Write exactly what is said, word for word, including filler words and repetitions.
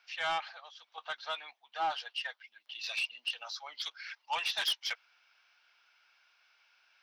osób po tak zwanym udarze cieplnym, jakieś zaśnięcie na słońcu, bądź też